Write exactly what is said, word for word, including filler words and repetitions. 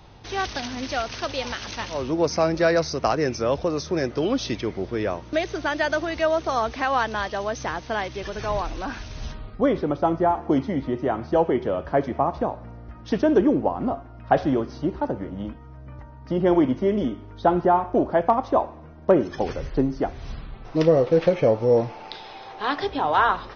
就要等很久，特别麻烦。哦，如果商家要是打点折或者送点东西，就不会要。每次商家都会给我说开完了，叫我下次来，结果都搞忘了。为什么商家会拒绝向消费者开具发票？是真的用完了，还是有其他的原因？今天为你揭秘商家不开发票背后的真相。老板儿可以开票不？啊，开票啊！